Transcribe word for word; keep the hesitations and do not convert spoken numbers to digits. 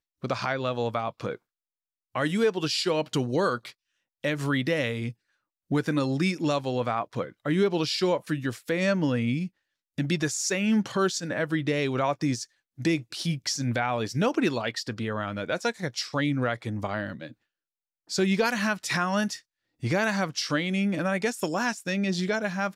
with a high level of output? Are you able to show up to work every day with an elite level of output? Are you able to show up for your family and be the same person every day without these big peaks and valleys? Nobody likes to be around that. That's like a train wreck environment. So you got to have talent, you got to have training. And I guess the last thing is you got to have